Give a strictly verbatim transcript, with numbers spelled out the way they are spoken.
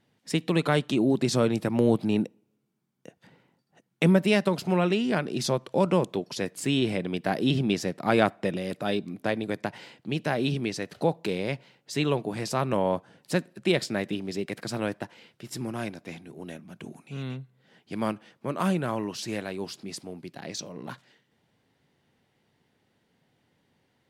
Sitten tuli kaikki uutisoinnit ja muut, niin en mä tiedä, onko mulla liian isot odotukset siihen, mitä ihmiset ajattelee tai, tai niin kuin, että mitä ihmiset kokee silloin, kun he sanoo, sä tiedätkö näitä ihmisiä, ketkä sanoo, että vitsi, mä oon aina tehnyt unelmaduunia. Mm. Ja mä oon, mä oon aina ollut siellä just, missä mun pitäisi olla.